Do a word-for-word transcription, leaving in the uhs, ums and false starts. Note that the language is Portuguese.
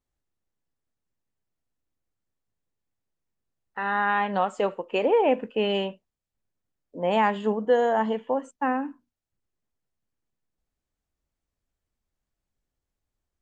Ai, nossa, eu vou querer, porque, né, ajuda a reforçar.